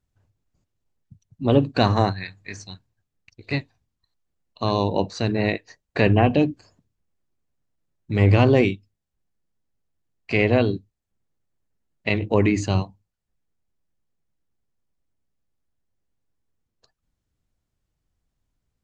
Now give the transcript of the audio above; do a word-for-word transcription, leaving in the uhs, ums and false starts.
मतलब कहाँ है ऐसा। ठीक है। ऑप्शन है कर्नाटक, मेघालय, केरल एंड ओडिशा।